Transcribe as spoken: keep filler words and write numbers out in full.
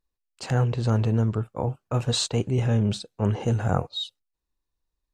Town designed a number of other stately homes on Hill House.